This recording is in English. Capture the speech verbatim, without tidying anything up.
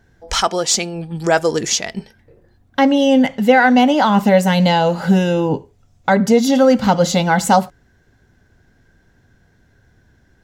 publishing revolution? I mean, there are many authors I know who are digitally publishing, are self